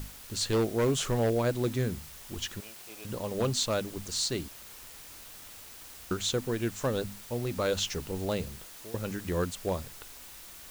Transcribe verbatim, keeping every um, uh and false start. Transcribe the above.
This hill rose from a wide lagoon, which communicated on one side with the sea, separated from it only by a strip of land, four hundred yards wide.